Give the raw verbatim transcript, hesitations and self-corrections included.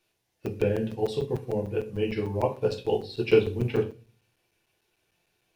The band also performed at major rock festivals such as Winter